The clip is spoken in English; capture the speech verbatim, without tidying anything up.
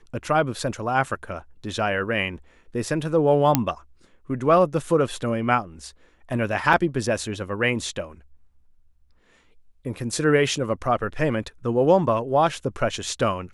a tribe of Central Africa, desire rain, they send to the Wawamba, who dwell at the foot of snowy mountains, and are the happy possessors of a rainstone. In consideration of a proper payment, the Wawamba wash the precious stone,